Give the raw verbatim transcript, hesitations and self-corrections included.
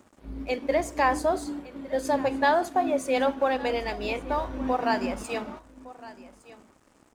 En tres casos, los afectados fallecieron por envenenamiento por radiación.